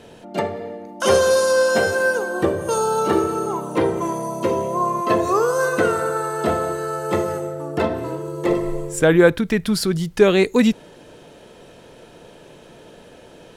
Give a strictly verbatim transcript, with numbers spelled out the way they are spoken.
Salut à toutes et tous, auditeurs et auditeurs.